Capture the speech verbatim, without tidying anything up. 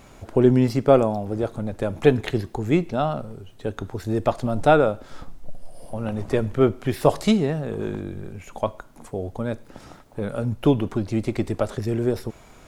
Pour les municipales, on va dire qu'on était en pleine crise Covid. Là. Je dirais que pour ces départementales, on en était un peu plus sortis. Hein. Je crois qu'il faut reconnaître un taux de productivité qui n'était pas très élevé à ce moment.